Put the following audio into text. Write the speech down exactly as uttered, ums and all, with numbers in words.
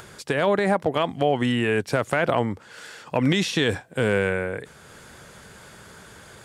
Det er jo det her program, hvor vi øh, tager fat om, om niche... Øh